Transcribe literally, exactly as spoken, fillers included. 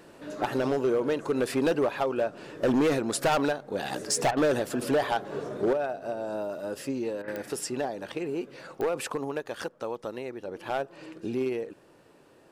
احنا منذ يومين كنا في ندوة حول المياه المستعملة واستعمالها في الفلاحة وفي في الصناعة إلى آخره، وباش تكون هناك خطة وطنية بطبيعة الحال